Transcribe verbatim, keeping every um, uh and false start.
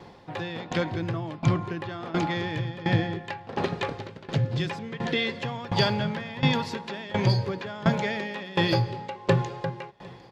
दे गगनों टूट जाएंगे। जिस मिट्टी चों जन्मे उससे मुक जाएंगे।